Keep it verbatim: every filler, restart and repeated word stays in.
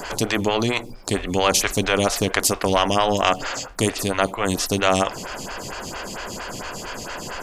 vtedy boli, keď bola ešte federácia, keď sa to lámalo a keď nakoniec teda